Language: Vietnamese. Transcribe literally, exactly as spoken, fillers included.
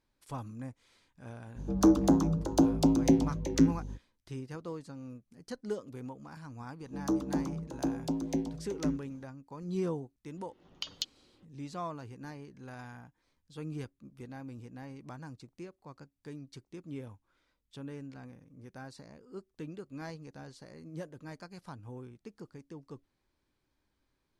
phẩm này, uh, may mặc, đúng không ạ? Thì theo tôi rằng chất lượng về mẫu mã hàng hóa Việt Nam hiện nay là thực sự là mình đang có nhiều tiến bộ. Lý do là hiện nay là doanh nghiệp Việt Nam mình hiện nay bán hàng trực tiếp qua các kênh trực tiếp nhiều. Cho nên là người ta sẽ ước tính được ngay, người ta sẽ nhận được ngay các cái phản hồi tích cực hay tiêu cực.